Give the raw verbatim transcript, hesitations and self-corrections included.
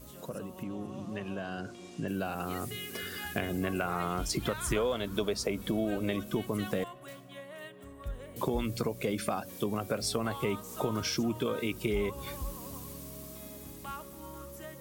ancora di più nel, nella, eh, nella situazione dove sei tu, nel tuo contesto, contro che hai fatto, una persona che hai conosciuto e che